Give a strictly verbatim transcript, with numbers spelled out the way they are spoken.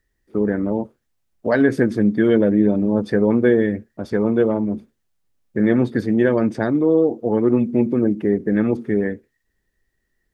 Florian, ¿no? ¿Cuál es el sentido de la vida, ¿no? ¿Hacia dónde, hacia dónde vamos? ¿Tenemos que seguir avanzando o va a haber un punto en el que tenemos que